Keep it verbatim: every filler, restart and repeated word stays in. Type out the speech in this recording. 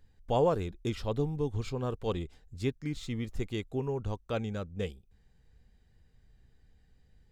পাওয়ারের এই সদম্ভ ঘোষণার পরে জেটলির শিবির থেকে কোনও ঢক্কানিনাদ নেই